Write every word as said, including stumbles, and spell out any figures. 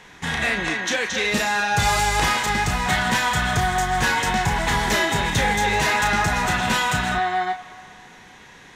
And you jerk it out.